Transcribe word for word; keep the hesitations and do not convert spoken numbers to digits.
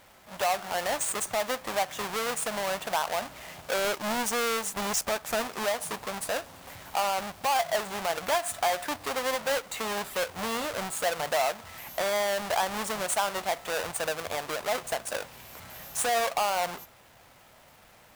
dog harness. This project is actually really similar to that one. It uses the SparkFun E L sequencer, um, but as you might have guessed, I tweaked it a little bit to fit me instead of my dog, and I'm using a sound detector instead of an ambient light sensor. So um,